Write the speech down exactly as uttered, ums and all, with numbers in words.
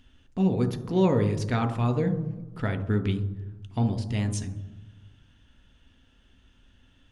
Oh, it's glorious, godfather!" cried Ruby, almost dancing.